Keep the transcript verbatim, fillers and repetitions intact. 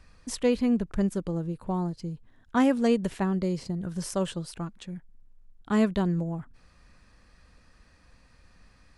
Stating the principle of equality, I have laid the foundation of the social structure. I have done more.